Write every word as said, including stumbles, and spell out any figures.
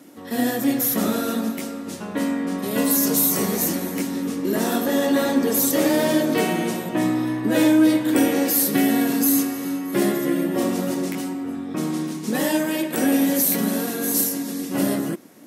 Having fun, it's the season, love and understanding. Merry Christmas, everyone. Merry Christmas, everyone.